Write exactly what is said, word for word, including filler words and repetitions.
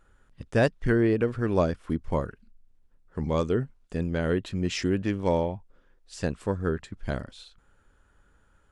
At that period of her life we parted. Her mother, then married to Monsieur Duval, sent for her to Paris.